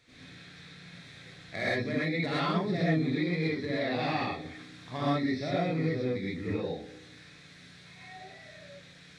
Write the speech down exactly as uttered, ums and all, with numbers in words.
As many towns and villages there are on the surface of the globe,